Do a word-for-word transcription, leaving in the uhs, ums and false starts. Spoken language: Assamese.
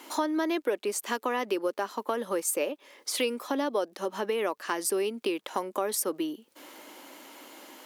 সন্মানে প্ৰতিষ্ঠা কৰা দেৱতাসকল হৈছে শৃংখলাবদ্ধভাৱে ৰখা জৈন তীৰ্থংকৰ ছবি।